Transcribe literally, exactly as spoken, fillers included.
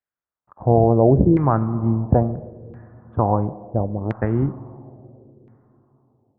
何老師問現正在油麻地